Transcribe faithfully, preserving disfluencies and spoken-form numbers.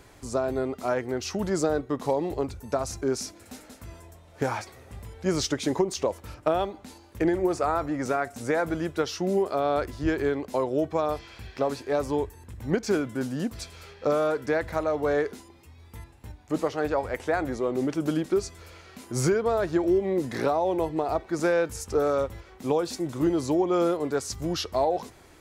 seinen eigenen Schuh designt bekommen und das ist ja dieses Stückchen Kunststoff. Ähm, in den U S A, wie gesagt, sehr beliebter Schuh. Äh, hier in Europa, glaube ich, eher so mittelbeliebt. Äh, der Colorway wird wahrscheinlich auch erklären, wieso er nur mittelbeliebt ist. Silber, hier oben grau nochmal abgesetzt, äh, leuchtend grüne Sohle und der Swoosh auch.